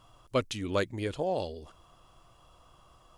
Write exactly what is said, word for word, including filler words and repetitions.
But do you like me at all?